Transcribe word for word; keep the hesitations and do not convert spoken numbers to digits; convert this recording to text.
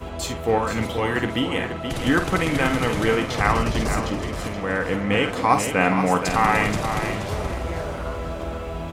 to, for an employer to be in. You're putting them in a really challenging situation where it may cost them more time